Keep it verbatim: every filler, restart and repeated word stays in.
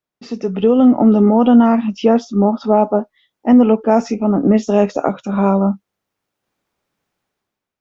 Is het de bedoeling om de moordenaar, het juiste moordwapen en de locatie van het misdrijf te achterhalen?